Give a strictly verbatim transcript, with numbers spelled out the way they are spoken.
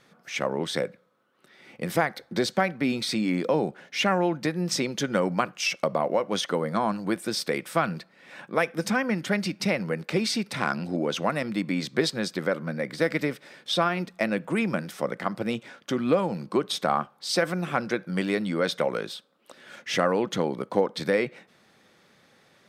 Charot said. In fact, despite being C E O, Charot didn't seem to know much about what was going on with the state fund. Like the time in twenty ten when Casey Tang, who was one M D B's business development executive, signed an agreement for the company to loan Goodstar seven hundred million U S dollars. Charot told the court today